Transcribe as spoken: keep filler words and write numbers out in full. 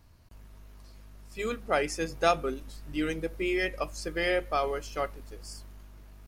Fuel prices doubled during the period of severe power shortages.